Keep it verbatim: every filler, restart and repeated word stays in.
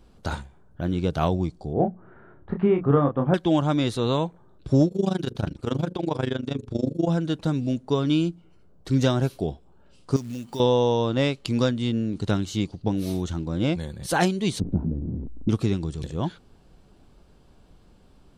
얘기가 나오고 있고, 특히 그런 어떤 활동을 함에 있어서 보고한 듯한 그런 활동과 관련된 보고한 듯한 문건이 등장을 했고, 그 문건에 김관진 그 당시 국방부 장관의 네네. 사인도 있었다. 이렇게 된 거죠, 그죠? 네.